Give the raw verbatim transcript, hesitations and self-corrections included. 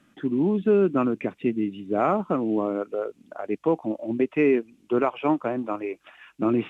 Toulouse, dans le quartier des Isards, où euh, à l'époque on, on mettait de l'argent quand même dans les, dans les